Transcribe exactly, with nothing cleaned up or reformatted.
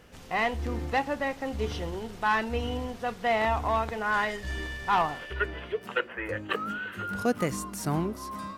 and to better their conditions by means of their organized power. Protest songs